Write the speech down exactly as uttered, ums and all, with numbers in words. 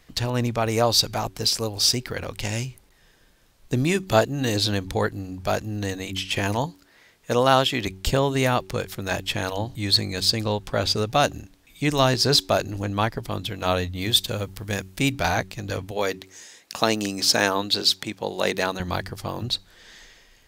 tell anybody else about this little secret, okay? The mute button is an important button in each channel. It allows you to kill the output from that channel using a single press of the button. Utilize this button when microphones are not in use to prevent feedback and to avoid clanging sounds as people lay down their microphones.